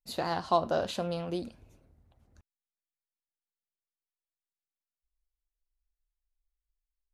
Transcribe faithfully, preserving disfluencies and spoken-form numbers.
趣爱好的生命力。